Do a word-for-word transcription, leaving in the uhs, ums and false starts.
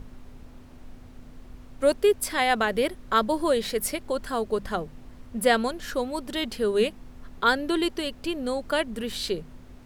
প্রতীচ্ছায়াবাদের আবহ এসেছে কোথাও কোথাও, যেমন সমুদ্রে ঢেউয়ে আন্দোলিত একটি নৌকার দৃশ্যে